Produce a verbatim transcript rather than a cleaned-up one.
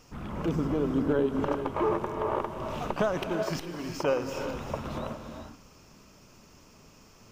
This is gonna be great. I'm kind of curious to see what he says.